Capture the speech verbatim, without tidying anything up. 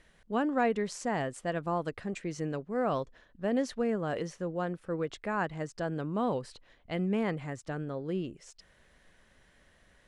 One writer says that of all the countries in the world, Venezuela is the one for which God has done the most and man has done the least.